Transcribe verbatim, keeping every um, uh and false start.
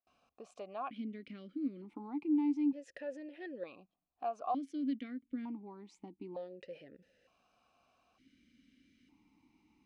This did not hinder Calhoun from recognizing his cousin Henry as also the dark brown horse that belonged to him.